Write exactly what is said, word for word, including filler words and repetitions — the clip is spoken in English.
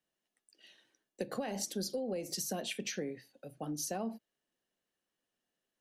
The quest was always to search for truth of oneself